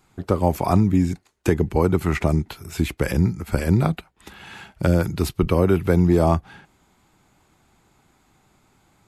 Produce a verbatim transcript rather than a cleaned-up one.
darauf an, wie der Gebäudebestand sich beend- verändert. Das bedeutet, wenn wir